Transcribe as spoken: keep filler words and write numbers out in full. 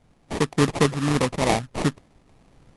Você curte e admira, sei lá, tipo,